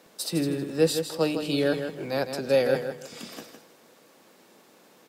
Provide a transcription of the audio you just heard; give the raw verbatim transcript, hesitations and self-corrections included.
to this plate here and that to there.